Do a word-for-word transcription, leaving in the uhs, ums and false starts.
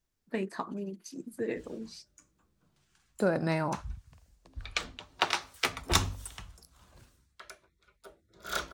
备考秘籍这类东西。对，没有。